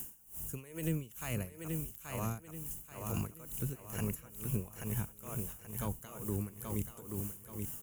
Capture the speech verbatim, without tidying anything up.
คือไม่ไม่ได้มีไข้อะไรไม่ได้มีไข้ว่าแต่ว่าผมมันก็รู้สึกคันคันหัวคันค่ะก็คันเก่าๆดูมันก็มีตัวดูมันก็มี